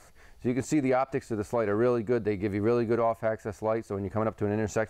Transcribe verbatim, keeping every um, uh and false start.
So you can see the optics of this light are really good. They give you really good off-axis light, so when you're coming up to an intersection